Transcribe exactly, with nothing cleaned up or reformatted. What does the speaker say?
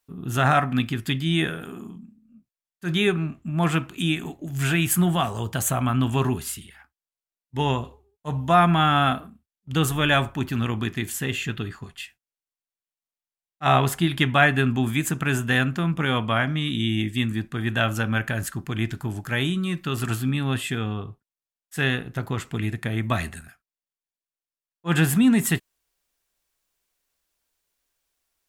загарбників, тоді, тоді може б, і вже існувала та сама Новоросія. Бо Обама дозволяв Путіну робити все, що той хоче. А оскільки Байден був віце-президентом при Обамі, і він відповідав за американську політику в Україні, то зрозуміло, що це також політика і Байдена. Отже, зміниться